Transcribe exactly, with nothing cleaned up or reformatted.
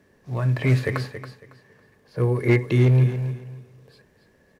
one three six. So eighteen